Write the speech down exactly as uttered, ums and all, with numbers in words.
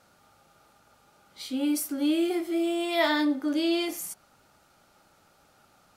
She's living and gliss